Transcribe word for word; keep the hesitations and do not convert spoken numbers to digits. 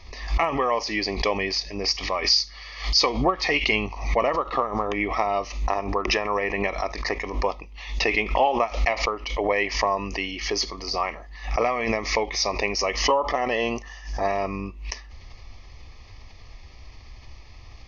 And we're also using dummies in this device. So we're taking whatever camera you have and we're generating it at the click of a button, taking all that effort away from the physical designer, allowing them to focus on things like floor planning, um,